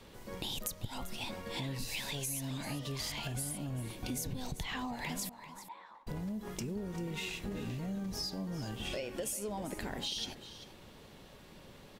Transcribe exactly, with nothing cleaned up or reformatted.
Nate's broken, and I'm really sorry, guys. His willpower has fallen out. I don't deal with this shit, man, so much. Wait, this is the one with the car. Shit.